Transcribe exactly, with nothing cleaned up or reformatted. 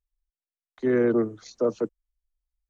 and stuff like